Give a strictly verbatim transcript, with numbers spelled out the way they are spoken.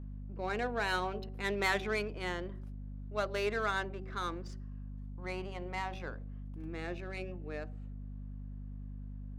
going around and measuring in what later on becomes radian measure, measuring with